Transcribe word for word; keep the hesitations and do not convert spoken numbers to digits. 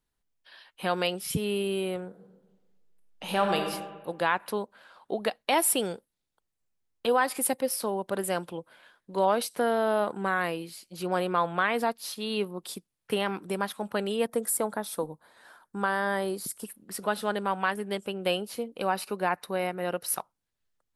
Realmente, realmente, o gato, o ga... é assim, eu acho que se a pessoa, por exemplo, gosta mais de um animal mais ativo, que tenha, dê mais companhia, tem que ser um cachorro. Mas que se gosta de um animal mais independente, eu acho que o gato é a melhor opção.